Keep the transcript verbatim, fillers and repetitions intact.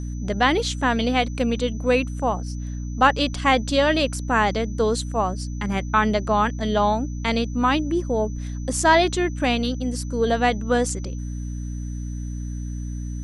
The banished family had committed great faults, but it had dearly expiated those faults and had undergone a long, and it might be hoped, a salutary training in the school of adversity.